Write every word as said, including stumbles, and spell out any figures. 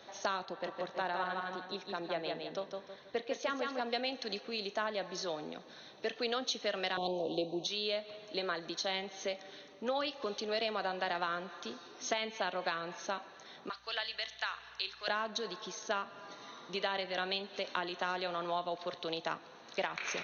Stato per portare avanti il cambiamento, perché siamo il cambiamento di cui l'Italia ha bisogno, per cui non ci fermeranno le bugie, le maldicenze, noi continueremo ad andare avanti senza arroganza, ma con la libertà e il coraggio di chi sa di dare veramente all'Italia una nuova opportunità. Grazie.